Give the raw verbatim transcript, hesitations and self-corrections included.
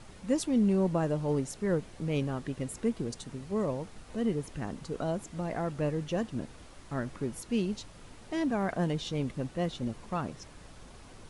This renewal by the Holy Spirit may not be conspicuous to the world, but it is patent to us by our better judgment, our improved speech, and our unashamed confession of Christ.